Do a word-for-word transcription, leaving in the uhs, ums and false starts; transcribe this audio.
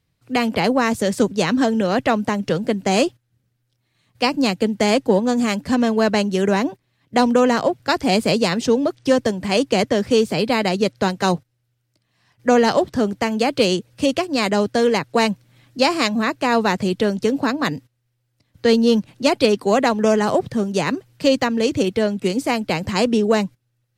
đang trải qua sự sụt giảm hơn nữa trong tăng trưởng kinh tế. Các nhà kinh tế của ngân hàng Commonwealth Bank dự đoán đồng đô la Úc có thể sẽ giảm xuống mức chưa từng thấy kể từ khi xảy ra đại dịch toàn cầu. Đô la Úc thường tăng giá trị khi các nhà đầu tư lạc quan, giá hàng hóa cao và thị trường chứng khoán mạnh. Tuy nhiên, giá trị của đồng đô la Úc thường giảm khi tâm lý thị trường chuyển sang trạng thái bi quan.